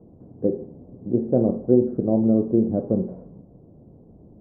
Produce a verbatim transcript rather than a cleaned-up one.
that this kind of strange phenomenal thing happens.